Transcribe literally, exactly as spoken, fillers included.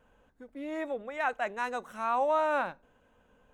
คือพี่ผมไม่อยากแต่งงานกับเขาอะ